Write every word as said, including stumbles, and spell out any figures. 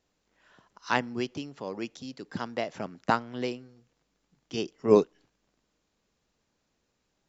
I'm waiting for Ricky to come back from Tanglin Gate Road